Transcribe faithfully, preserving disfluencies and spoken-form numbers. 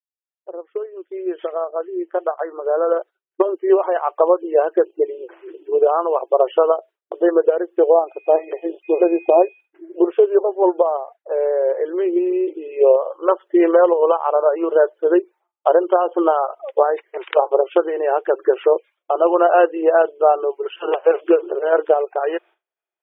rabshooyinkii shaqaaqadii ka dhacay magaalada runtii waxay caqabad iyo hakad geliyeen guud ahaan waxbarashada hadday madaarista qur-aanka tahay iyo iskuuladii tahay bulshadii qof walba ilmihii iyo naftii meel ula carara ayuu raadsaday arrintaasna waxay keentay waxbarashada inay hakad gasho annaguna aad iyo aad baanu bulshada reer gaalkacyo